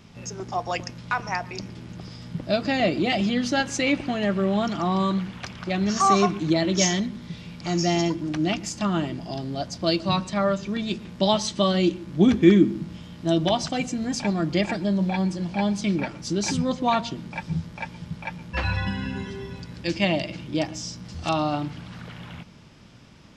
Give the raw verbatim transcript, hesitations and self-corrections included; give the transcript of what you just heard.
to the public. I'm happy. Okay, yeah, here's that save point, everyone. Um, yeah, I'm gonna save yet again. And then next time on Let's Play Clock Tower three, boss fight, woohoo! Now the boss fights in this one are different than the ones in Haunting Ground, so this is worth watching. Okay, yes. Um...